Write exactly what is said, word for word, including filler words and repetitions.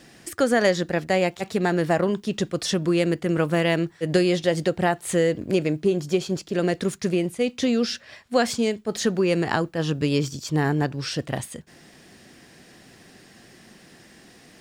Wszystko zależy, prawda, jak, jakie mamy warunki, czy potrzebujemy tym rowerem dojeżdżać do pracy, nie wiem, pięć dziesięć kilometrów czy więcej, czy już właśnie potrzebujemy auta, żeby jeździć na, na dłuższe trasy.